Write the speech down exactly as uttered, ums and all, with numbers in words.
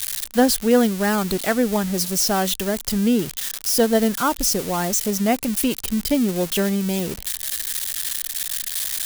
thus wheeling round did every one his visage direct to me, so that in opposite wise his neck and feet continual journey made.